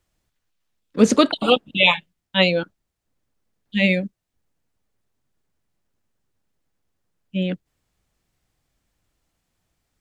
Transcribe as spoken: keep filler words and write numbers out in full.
بس كنت قربت يعني. ايوه. ايوه. ايوه.